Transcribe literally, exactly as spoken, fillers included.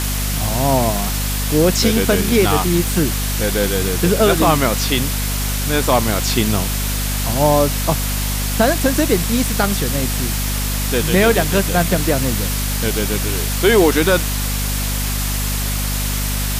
哦，国青分裂的第一次。对对对对，就是那时候还没有清，那时候还没有清哦。哦哦，反正陈水扁第一次当选那一次，对 对, 对, 对, 对, 对，没有两颗子弹掉掉那个。对对对对对，所以我觉得